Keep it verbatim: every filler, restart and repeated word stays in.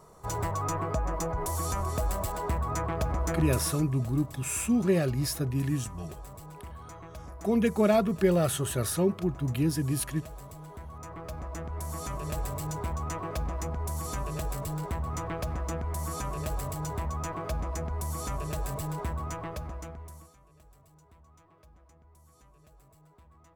Criação do Grupo Surrealista de Lisboa. Condecorado pela Associação Portuguesa de Escritores.